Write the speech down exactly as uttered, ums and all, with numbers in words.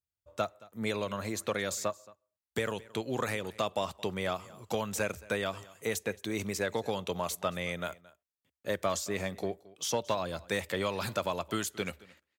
että milloin on historiassa peruttu urheilutapahtumia, konsertteja, estetty ihmisiä kokoontumasta, niin eipä ole siihen, kun sota-ajat ehkä jollain tavalla pystynyt